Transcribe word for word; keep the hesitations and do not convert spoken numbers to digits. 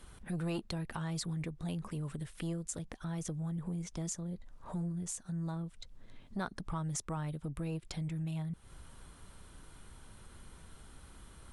Her great dark eyes wander blankly over the fields like the eyes of one who is desolate, homeless, unloved, not the promised bride of a brave, tender man.